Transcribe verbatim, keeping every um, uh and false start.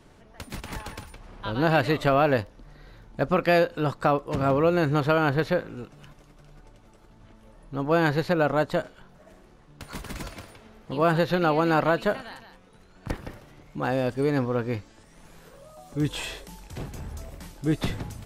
Pues no es así, chavales. Es porque los cab cabrones no saben hacerse... No pueden hacerse la racha. No pueden hacerse una buena racha. Madre mía, que vienen por aquí. Bitch. Bitch.